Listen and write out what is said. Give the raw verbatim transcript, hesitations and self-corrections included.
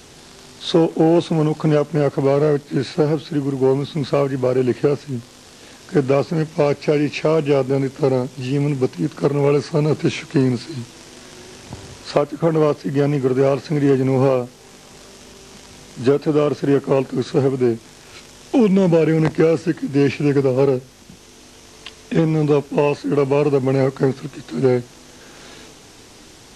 ਸੋ ਉਸ ਮਨੁੱਖ ਨੇ ਆਪਣੇ ਅਖਬਾਰਾਂ ਵਿੱਚ ਸਾਹਿਬ ਸ੍ਰੀ ਗੁਰੂ ਗੋਬਿੰਦ ਸਿੰਘ ਸਾਹਿਬ ਜੀ ਬਾਰੇ ਲਿਖਿਆ ਸੀ ਕਿ ਦਸਵੇਂ ਪਾਤਸ਼ਾਹ ਜੀ ਸ਼ਾਹਜ਼ਾਦਿਆਂ ਦੀ ਤਰ੍ਹਾਂ ਜੀਵਨ ਬਤੀਤ ਕਰਨ ਵਾਲੇ ਸਨ ਅਤੇ ਸ਼ੌਕੀਨ ਸੀ। ਸੱਚਖੰਡ ਵਾਸੀ ਗਿਆਨੀ ਗੁਰਦਿਆਲ ਸਿੰਘ ਜੀ ਅਜਨੂਹਾ ਜਥੇਦਾਰ ਸ੍ਰੀ ਅਕਾਲ ਤਖਤ ਸਾਹਿਬ ਦੇ, ਉਹਨਾਂ ਬਾਰੇ ਉਹਨੇ ਕਿਹਾ ਸੀ ਕਿ ਦੇਸ਼ ਦੇ ਗਦਾਰ ਇਹਨਾਂ ਦਾ ਪਾਸ ਜਿਹੜਾ ਬਾਹਰ ਦਾ ਬਣਿਆ ਕੈਂਸਲ ਕੀਤਾ ਜਾਏ।